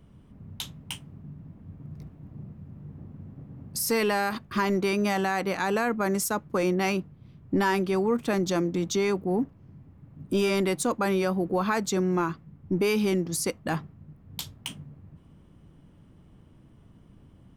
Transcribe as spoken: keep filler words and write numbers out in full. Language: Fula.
Sela hande nyalade alarba ni sappo e nayi nange wurtan jamdi jego yende toɓan yahugo ha jemma be hendu seɗɗa.